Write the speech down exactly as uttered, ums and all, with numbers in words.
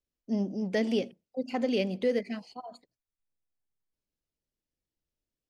你你的脸，就是他的脸，你对得上号。